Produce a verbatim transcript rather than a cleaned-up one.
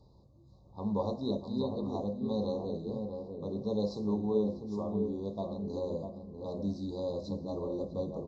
हम बहुत लकी है कि भारत में रह रहे हैं और इधर ऐसे लोग हुए, स्वामी विवेकानंद है, गांधी जी है, सरदार वल्लभ भाई